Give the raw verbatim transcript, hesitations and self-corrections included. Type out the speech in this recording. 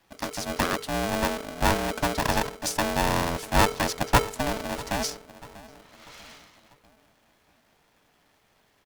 Nach diesem Datum ähm, konnte, also ist dann der Vorpreis gefallen von den N F Ts.